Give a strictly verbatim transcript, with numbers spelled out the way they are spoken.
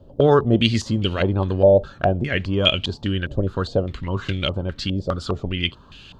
Or maybe he's seen the writing on the wall and the idea of just doing a twenty-four seven promotion of N F Ts on a social media